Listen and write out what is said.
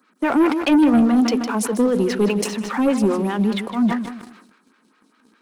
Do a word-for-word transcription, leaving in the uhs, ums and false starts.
There aren't any romantic possibilities waiting to surprise you around each corner.